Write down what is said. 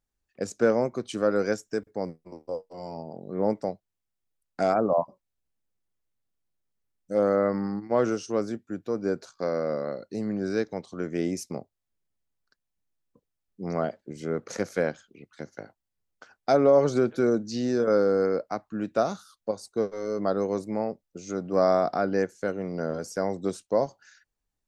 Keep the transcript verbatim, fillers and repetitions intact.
espérant que tu vas le rester pendant longtemps. Alors, euh, moi, je choisis plutôt d'être euh, immunisé contre le vieillissement. Ouais, je préfère, je préfère. Alors, je te dis euh, à plus tard parce que malheureusement, je dois aller faire une euh, séance de sport.